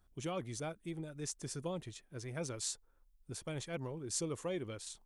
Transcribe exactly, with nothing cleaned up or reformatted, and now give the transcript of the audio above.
which argues that, even at this disadvantage as he has us, the Spanish admiral is still afraid of us.